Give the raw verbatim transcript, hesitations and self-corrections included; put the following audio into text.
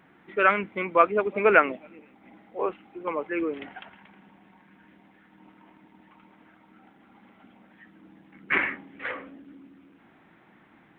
इसका रंग बाकी सब कुछ सिंगल रंग है और उसका मसला ही कोई नहीं।